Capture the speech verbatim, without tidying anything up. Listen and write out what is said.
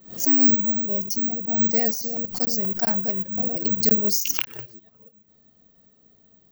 ndetse n'imihango ya Kinyarwanda yose yayikoze bikanga bikaba iby'ubusa